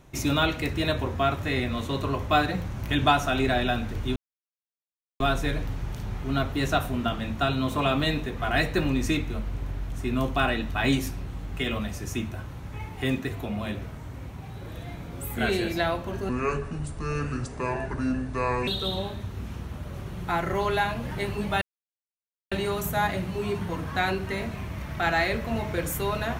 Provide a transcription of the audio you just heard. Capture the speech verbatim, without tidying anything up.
Adicional que tiene por parte de nosotros los padres, él va a salir adelante y va a ser una pieza fundamental no solamente para este municipio, sino para el país que lo necesita, gentes como él. Gracias. Sí, la oportunidad que ustedes le están brindando a Roland es muy valiosa, es muy importante para él como persona